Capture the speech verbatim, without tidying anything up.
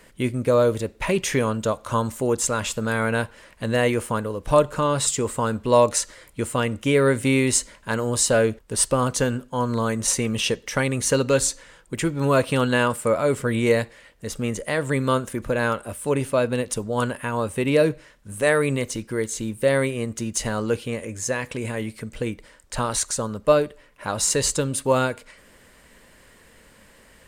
you can go over to patreon.com forward slash The Mariner, and there you'll find all the podcasts, you'll find blogs, you'll find gear reviews, and also the Spartan online seamanship training syllabus, which we've been working on now for over a year. This means every month we put out a forty-five minute to one hour video, very nitty gritty, very in detail, looking at exactly how you complete tasks on the boat, how systems work.